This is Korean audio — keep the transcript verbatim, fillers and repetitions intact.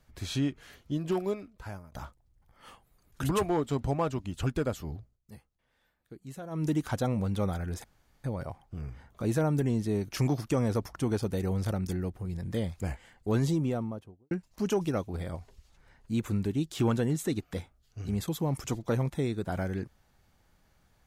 듯이 인종은 다양하다. 그렇죠. 물론 뭐 저 버마족이 절대 다수. 네. 이 사람들이 가장 먼저 나라를 세워요. 음. 그러니까 이 사람들이 이제 중국 국경에서 북쪽에서 내려온 사람들로 보이는데 네. 원시 미얀마족을 뿌족이라고 해요. 이 분들이 기원전 일 세기 때 음. 이미 소소한 부족 국가 형태의 그 나라를